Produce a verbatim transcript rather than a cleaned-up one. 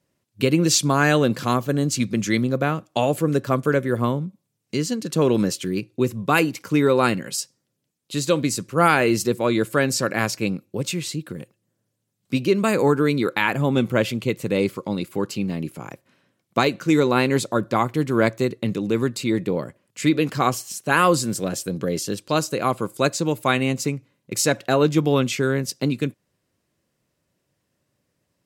Getting the smile and confidence you've been dreaming about, all from the comfort of your home, isn't a total mystery with Byte clear aligners. Just don't be surprised if all your friends start asking, what's your secret? Begin by ordering your at-home impression kit today for only fourteen ninety-five dollars. Byte clear aligners are doctor-directed and delivered to your door. Treatment costs thousands less than braces, plus they offer flexible financing, accept eligible insurance, and you can